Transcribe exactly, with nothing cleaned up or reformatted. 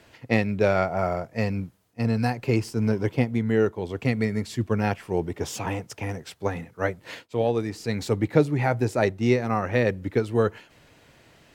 And uh, uh, and and in that case, then there can't be miracles. There can't be anything supernatural because science can't explain it, right? So all of these things. So because we have this idea in our head, because we're